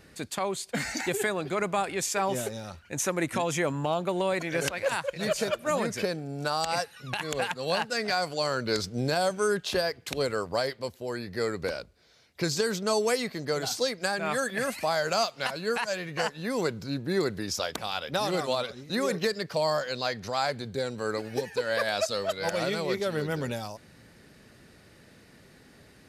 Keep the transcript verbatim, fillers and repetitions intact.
It's a toast. You're feeling good about yourself. Yeah, yeah. And somebody calls you a mongoloid, and you're just like, ah, you, can, ruins you it. cannot do it. The one thing I've learned is never check Twitter right before you go to bed. Because there's no way you can go to sleep. Now no. you're you're fired up now. You're ready to go. You would you would be psychotic. No, you would no, want no. It. You would get in a car and like drive to Denver to whoop their ass over there. Oh, but you, you got to remember now.